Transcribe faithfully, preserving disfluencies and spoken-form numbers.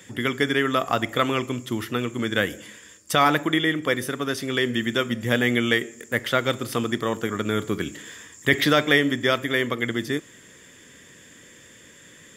കുട്ടികൾക്കെതിരെയുള്ള അതിക്രമങ്ങൾക്കും ചൂഷണങ്ങൾക്കുമെതിരായി ചാലക്കുടിയിലെയും പരിസര പ്രദേശങ്ങളിലെയും വിവിധ വിദ്യാലയങ്ങളിലെ രക്ഷാകർതൃ സമിതി പ്രവർത്തകരുടെ നേതൃത്വത്തിൽ രക്ഷിതാക്കളെയും വിദ്യാർത്ഥികളെയും പങ്കെടുപ്പിച്ച്